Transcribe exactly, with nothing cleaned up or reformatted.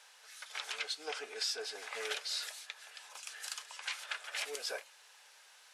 There's nothing that says enhance. Where's that